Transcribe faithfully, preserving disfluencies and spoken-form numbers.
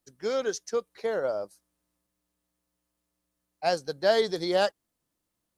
as good as took care of as the day that he actually